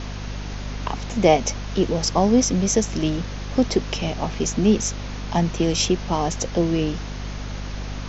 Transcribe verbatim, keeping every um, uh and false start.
After that, it was always Missus Lee who took care of his needs until she passed away.